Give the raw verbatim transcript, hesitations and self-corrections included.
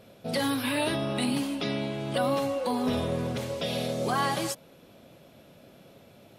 Don't hurt me no more. Why is